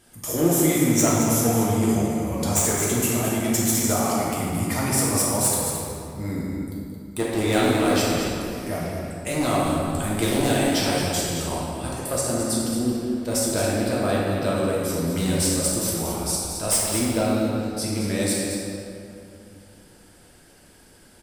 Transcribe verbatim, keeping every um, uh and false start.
Profi in Sachen Formulierung und hast ja bestimmt schon einige Tipps dieser Art gegeben. Wie kann ich sowas ausdrücken? Hm. Gebt dir gerne ein Beispiel. Ja. Enger, ein geringer Entscheidungsspielraum hat etwas damit zu tun, dass du deine Mitarbeiter darüber informierst, was du vorhast. Das klingt dann sinngemäß